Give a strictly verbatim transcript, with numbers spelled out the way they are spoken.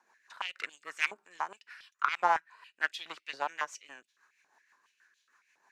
treibt im gesamten Land, aber natürlich besonders in